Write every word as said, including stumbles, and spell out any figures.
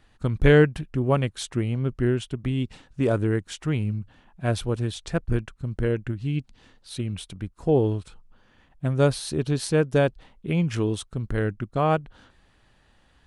compared to one extreme appears to be the other extreme, as what is tepid compared to heat seems to be cold. And thus it is said that angels compared to God